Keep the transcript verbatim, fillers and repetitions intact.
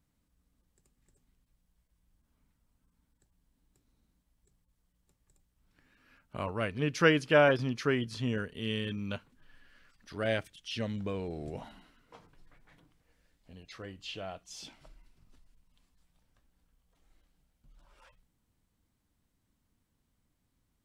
All right, any trades, guys? Any trades here in Draft Jumbo? Any trade shots?